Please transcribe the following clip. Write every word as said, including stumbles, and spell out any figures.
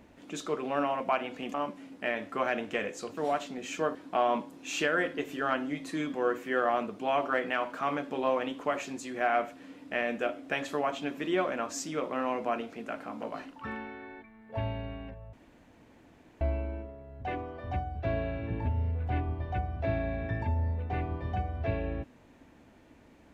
just go to learn auto body and paint dot com and go ahead and get it. So if you're watching this short, um, share it if you're on YouTube or if you're on the blog right now. Comment below any questions you have. And uh, thanks for watching the video, and I'll see you at learn auto body and paint dot com. Bye-bye.